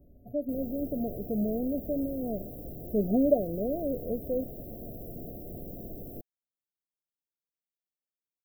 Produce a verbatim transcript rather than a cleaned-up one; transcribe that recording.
Es más bien como, como una zona segura, ¿no? Eso es